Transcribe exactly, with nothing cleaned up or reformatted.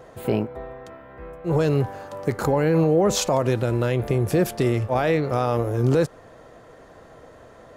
I think. When the Korean War started in nineteen fifty, I uh, enlisted